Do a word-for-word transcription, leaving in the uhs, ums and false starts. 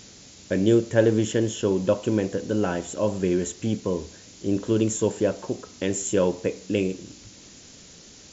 A new television show documented the lives of various people, including Sophia Cooke and Seow Peck Leng.